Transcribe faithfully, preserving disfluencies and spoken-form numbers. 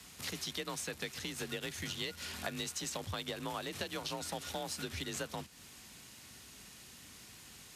Critiqué dans cette crise des réfugiés. Amnesty s'en prend également à l'état d'urgence en France depuis les attentats.